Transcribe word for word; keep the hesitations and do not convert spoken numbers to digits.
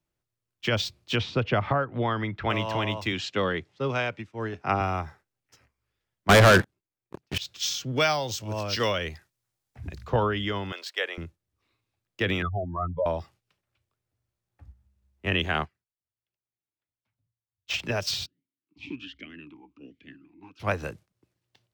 Just just such a heartwarming twenty twenty-two oh, story. So happy for you. Uh, my heart just swells with oh, joy at Corey Yeoman's getting getting a home run ball. Anyhow, that's should just gone into a bullpen. That's why the